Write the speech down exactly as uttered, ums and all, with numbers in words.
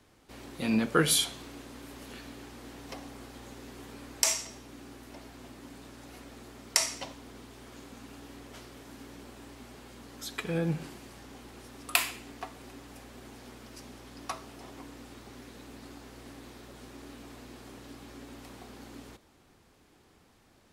and nippers. Looks good.